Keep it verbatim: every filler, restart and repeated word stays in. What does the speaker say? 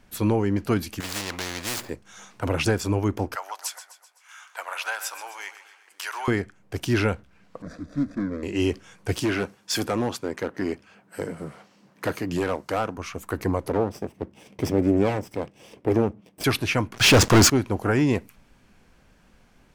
новые методики ведения боевых действий, там рождаются новые полководцы, там рождаются новые герои, такие же и такие же светоносные, как и, э, как и генерал Карбышев, как и Матросов, как Космодемьянская. Поэтому все, что сейчас происходит на Украине,